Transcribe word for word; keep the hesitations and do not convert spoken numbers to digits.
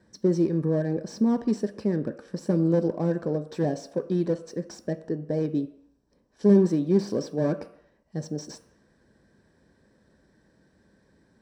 was busy embroidering a small piece of cambric for some little article of dress for Edith's expected baby. Flimsy, useless work, as Missus